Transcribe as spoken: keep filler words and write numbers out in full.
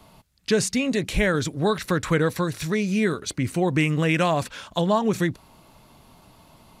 Justine DeCaires worked for Twitter for three years before being laid off, along with reports